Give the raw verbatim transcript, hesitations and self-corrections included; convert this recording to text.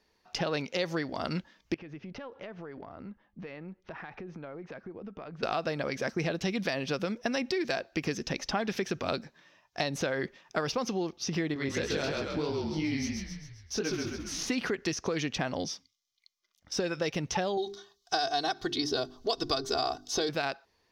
telling everyone, because if you tell everyone, then the hackers know exactly what the bugs are. They know exactly how to take advantage of them. And they do that because it takes time to fix a bug. And so a responsible security researcher, researcher will use sort of, sort of secret disclosure channels so that they can tell uh, an app producer what the bugs are, so that